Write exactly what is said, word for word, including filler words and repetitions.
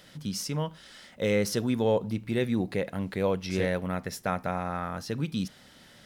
tantissimo, e seguivo D P Review, che anche oggi sì. è una testata seguitissima.